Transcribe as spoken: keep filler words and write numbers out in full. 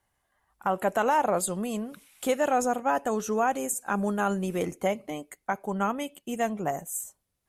El català, resumint, queda reservat a usuaris amb un alt nivell tècnic, econòmic i d'anglès.